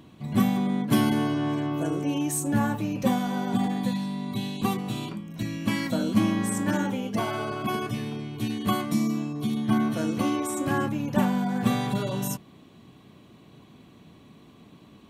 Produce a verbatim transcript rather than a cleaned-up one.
Feliz Navidad, Feliz Navidad, Feliz Navidad.